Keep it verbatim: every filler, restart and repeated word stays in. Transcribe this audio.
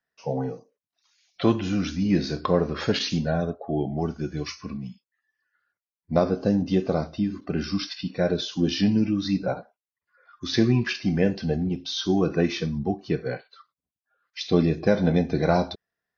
com ele. Todos os dias acordo fascinada com o amor de Deus por mim. Nada tenho de atrativo para justificar a sua generosidade. O seu investimento na minha pessoa deixa-me boquiaberto. Estou-lhe eternamente grato